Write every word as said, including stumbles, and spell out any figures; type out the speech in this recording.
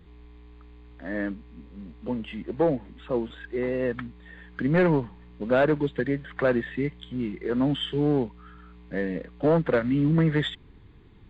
É, bom dia. Bom, Saul, é, em primeiro lugar eu gostaria de esclarecer que eu não sou é, contra nenhuma investigação